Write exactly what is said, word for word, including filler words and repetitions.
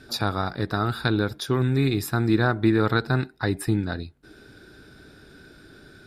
Larrañaga eta Anjel Lertxundi izan dira bide horretan aitzindari.